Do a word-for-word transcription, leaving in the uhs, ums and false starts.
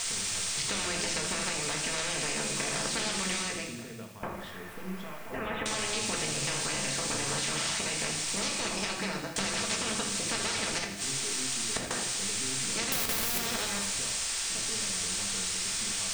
人もいてさ、その時マシュマロでやったら、それは無料でできる。で、マシュマロにこでにひゃくえんでそこでマシュマロ決めて、よんこにひゃくえんだったら、そっち高いよね。いやでも